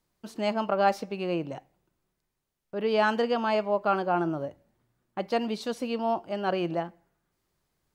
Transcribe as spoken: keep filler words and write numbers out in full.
സ്നേഹം പ്രകാശിപ്പിക്കുകയില്ല. ഒരു യാന്ത്രികമായ പോക്കാണ് കാണുന്നത്. അച്ഛൻ വിശ്വസിക്കുമോ എന്നറിയില്ല.